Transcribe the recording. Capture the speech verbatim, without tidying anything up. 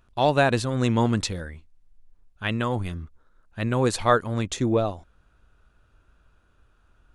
All that is only momentary. I know him. I know his heart only too well.